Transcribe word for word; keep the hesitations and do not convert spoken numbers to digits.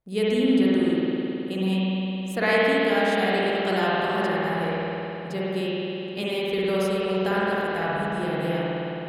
یتیم جدوئی انہیں سرائیکی کا شاعر انقلاب کہا جاتا ہے، جبکہ انہیں فردوسی ملتان کا خطاب بھی دیا گیا۔